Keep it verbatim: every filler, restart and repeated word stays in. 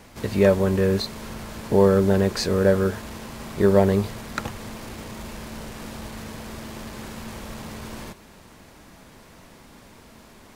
if you have Windows or Linux or whatever you're running.